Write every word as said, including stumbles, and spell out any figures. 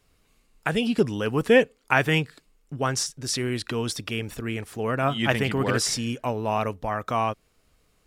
I think he could live with it. I think once the series goes to game three in Florida, you I think, think we're going to see a lot of Barkov